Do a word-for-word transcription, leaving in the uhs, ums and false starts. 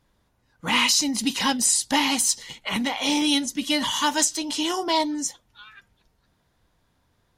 Rations become sparse, and the aliens begin harvesting humans.